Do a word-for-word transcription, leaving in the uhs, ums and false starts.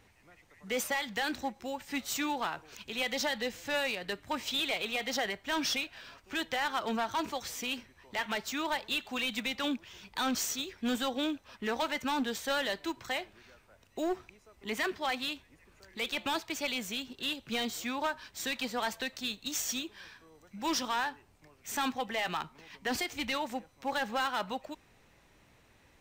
des salles d'entrepôt futures. Il y a déjà des feuilles de profil, il y a déjà des planchers. Plus tard, on va renforcer l'armature et couler du béton. Ainsi, nous aurons le revêtement de sol tout prêt où les employés, l'équipement spécialisé et bien sûr ce qui sera stocké ici bougera sans problème. Dans cette vidéo, vous pourrez voir beaucoup